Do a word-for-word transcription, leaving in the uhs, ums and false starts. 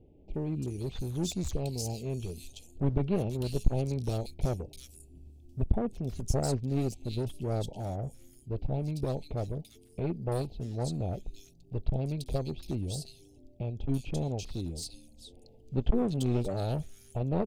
three liter Suzuki Samurai engine. We begin with the timing belt cover. The parts and supplies needed for this job are the timing belt cover, eight bolts and one nut, the timing cover seal, and two channel seals. The tools needed are a nut